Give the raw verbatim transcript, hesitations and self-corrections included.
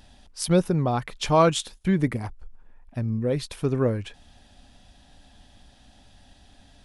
Smith and Mike charged through the gap and raced for the road.